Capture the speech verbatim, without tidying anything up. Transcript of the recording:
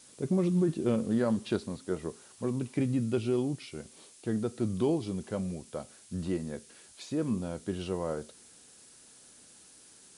Так может быть, я вам честно скажу, может быть, кредит даже лучше, когда ты должен кому-то денег. Всем переживают.